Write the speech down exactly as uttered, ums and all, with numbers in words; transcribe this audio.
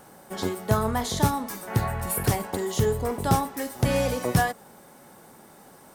J'ai dans ma chambre, distraite, je contemple le téléphone.